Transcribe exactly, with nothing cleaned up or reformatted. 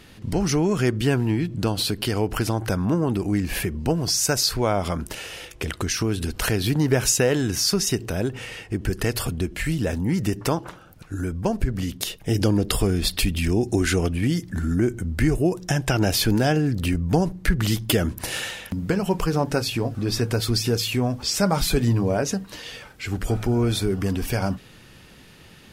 Bonjour et bienvenue dans ce qui représente un monde où il fait bon s'asseoir. Quelque chose de très universel, sociétal et peut-être depuis la nuit des temps, le banc public. Et dans notre studio aujourd'hui, le Bureau international du banc public. Belle représentation de cette association saint-marcelinoise. Je vous propose bien de faire un